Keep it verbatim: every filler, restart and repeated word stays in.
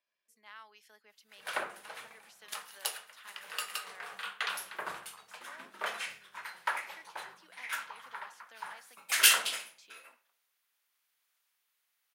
Now we feel like we have to make one hundred percent of the time that we're there possible. If your kids with you every day for the rest of their lives, like, they need to.